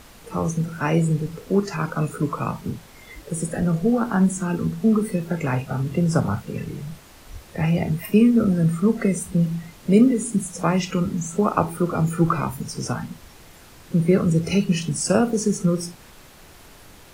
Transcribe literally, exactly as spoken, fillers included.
tausend Reisende pro Tag am Flughafen. Das ist eine hohe Anzahl und ungefähr vergleichbar mit den Sommerferien. Daher empfehlen wir unseren Fluggästen, mindestens zwei Stunden vor Abflug am Flughafen zu sein. Und wer unsere technischen Services nutzt,